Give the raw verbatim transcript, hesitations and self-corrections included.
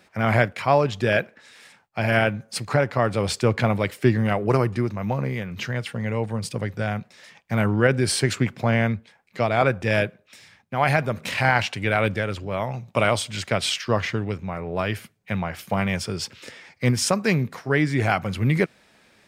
and I had college debt. I had some credit cards. I was still kind of like figuring out what do I do with my money and transferring it over and stuff like that. And I read this six-week plan, got out of debt. Now I had the cash to get out of debt as well, but I also just got structured with my life and my finances. And something crazy happens when you get